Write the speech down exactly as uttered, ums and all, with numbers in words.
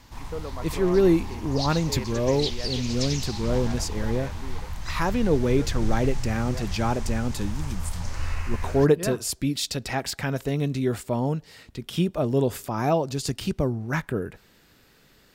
if you're really wanting to grow and willing to grow in this area, having a way to write it down, to jot it down, to record it yeah. to speech to text kind of thing into your phone, to keep a little file, just to keep a record